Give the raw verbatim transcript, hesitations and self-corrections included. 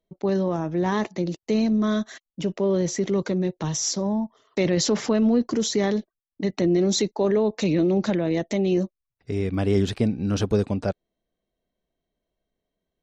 puedo hablar del tema, yo puedo decir lo que me pasó, pero eso fue muy crucial de tener un psicólogo que yo nunca lo había tenido. Eh, María, yo sé que no se puede contar